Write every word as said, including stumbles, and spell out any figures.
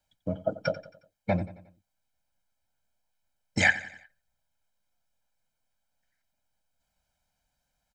Perfecto. Bien. Ya.